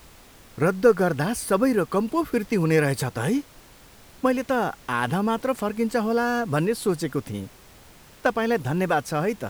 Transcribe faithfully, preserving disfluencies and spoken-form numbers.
रद्द गर्दा सबै रकम पो फिर्ती हुने रहेछ त है? मैले त आधा मात्र फर्किन्छ होला भन्ने सोचेको थिएँ। तपाईँलाई धन्यवाद छ है त।